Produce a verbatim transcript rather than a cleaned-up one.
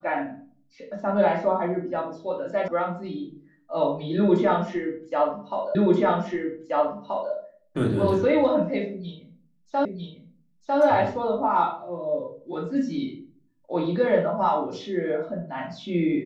感相对来说还是比较不错的，在不让自己呃迷路，这样是比较好的，路这样是比较好的。我所以对对对，我很佩服你。相对你相对来说的话，呃，我自己我一个人的话，我是很难去